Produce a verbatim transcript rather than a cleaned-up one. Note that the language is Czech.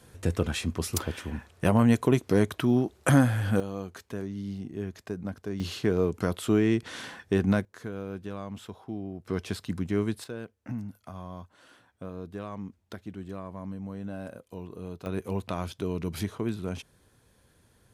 této našim posluchačům? Já mám několik projektů, který, na kterých pracuji. Jednak dělám sochu pro České Budějovice a dělám, taky dodělávám mimo jiné tady oltář do, do Břichovic, do naší